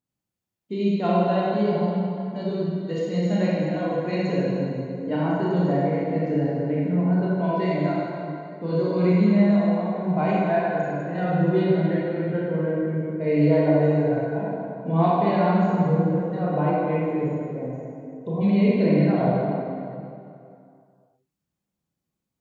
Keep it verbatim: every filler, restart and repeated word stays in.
कि क्या होता है कि हम अपना जो डेस्टिनेशन रखेंगे ना वो ट्रेन से रखेंगे, यहाँ से जो जाएंगे ट्रेन से जाएंगे, लेकिन वहाँ जब पहुँचेंगे ना तो जो ओरिजिन है वहाँ पे हम बाइक ड्राइव कर सकते हैं, और जो भी hundred kilometre two hundred kilometre का एरिया है लेह लद्दाख का, वहाँ पे आराम से हम घूम सकते हैं और बाइक रेंट ले सकते हैं। तो हम यही करेंगे ना भाई।